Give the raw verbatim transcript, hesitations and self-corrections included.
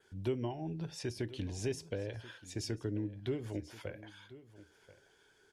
demandent, c'est ce qu'ils espèrent, c'est ce que nous devons faire.